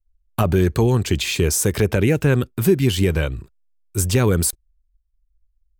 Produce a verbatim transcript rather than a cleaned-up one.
Aby połączyć się z sekretariatem, wybierz jeden. Z działem